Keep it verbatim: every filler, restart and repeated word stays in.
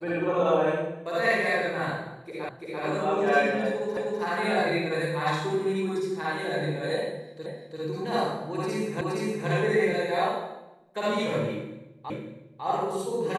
बिल्कुल पता भाई। पता है क्या करना कि, कि अगर वो चीज तुमको खाने लगे करे, फास्ट फूड में ही कोई चीज खाने लगे करे, तो, तो तुम ना वो चीज वो चीज घर पे लेकर आओ कभी कभी, और उसको घर